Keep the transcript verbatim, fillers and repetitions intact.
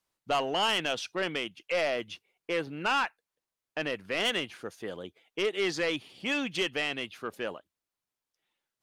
the line of scrimmage edge is not an advantage for Philly. It is a huge advantage for Philly.